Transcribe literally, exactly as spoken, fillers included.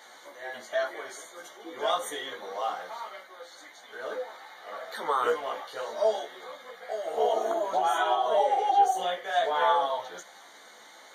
He's halfway. You want to see him alive. Really? Right. Come on. You don't want to kill him. Oh. Oh. Wow. Just like that, wow. Girl. Just